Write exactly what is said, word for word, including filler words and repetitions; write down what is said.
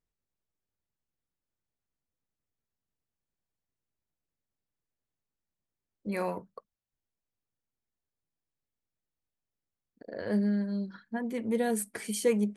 Yok. Ee, hadi biraz kışa git.